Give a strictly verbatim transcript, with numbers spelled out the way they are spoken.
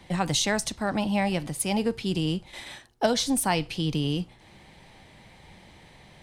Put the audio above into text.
You have the Sheriff's Department here. You have the San Diego P D, Oceanside P D,